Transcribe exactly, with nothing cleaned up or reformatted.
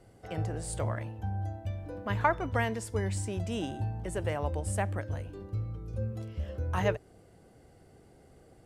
into the story. My Harp of Brandisware C D is available separately. I have